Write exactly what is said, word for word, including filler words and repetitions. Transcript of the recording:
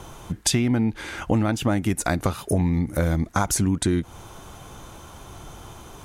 Themen und manchmal geht es einfach um ähm, absolute